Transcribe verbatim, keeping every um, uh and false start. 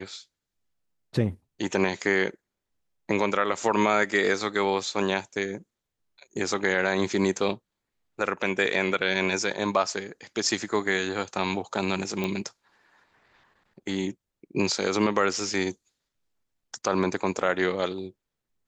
Sí, y tenés que encontrar la forma de que eso que vos soñaste y eso que era infinito de repente entre en ese envase específico que ellos están buscando en ese momento. Y no sé, eso me parece así totalmente contrario al,